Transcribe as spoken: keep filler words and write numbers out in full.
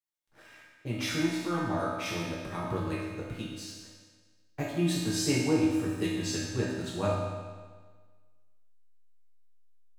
and transfer a mark showing the proper length of the piece. I can use it the same way for thickness and width as well.